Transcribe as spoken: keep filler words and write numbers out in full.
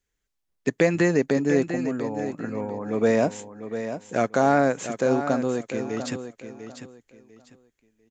Depende, depende de cómo lo, lo, lo veas. Acá se está educando de que de hecho